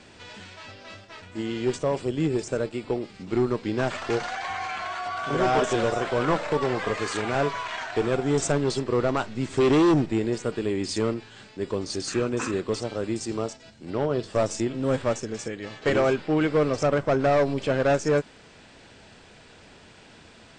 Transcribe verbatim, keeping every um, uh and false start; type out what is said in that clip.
Y yo he estado feliz de estar aquí con Bruno Pinasco. Uno, porque lo reconozco como profesional, tener diez años un programa diferente en esta televisión de concesiones y de cosas rarísimas no es fácil. No es fácil, en serio. Pero el público nos ha respaldado, muchas gracias.